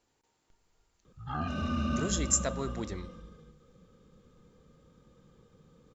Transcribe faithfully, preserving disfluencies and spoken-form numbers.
дружить с тобой будем